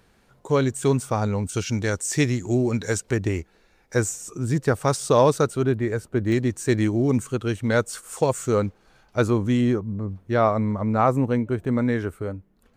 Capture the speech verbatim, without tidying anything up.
Koalitionsverhandlungen zwischen der C D U und S P D. Es sieht ja fast so aus, als würde die S P D die C D U und Friedrich Merz vorführen. Also wie ja, am, am Nasenring durch die Manege führen.